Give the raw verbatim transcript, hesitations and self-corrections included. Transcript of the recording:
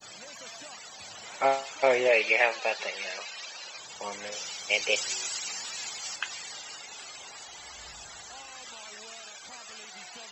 Oh, oh yeah, you have got that now. One minute.